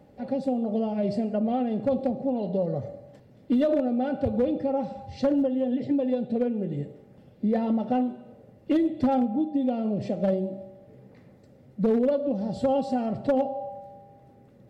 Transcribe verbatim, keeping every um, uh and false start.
ka soo noqdaa aysan dhamaanayn konton kun oo dollar iyaguna maanta goyn kara shan milyan lix milyan toban milyan yaa maqan intaan guddigaanu shaqayn dawladdu ha soo saarto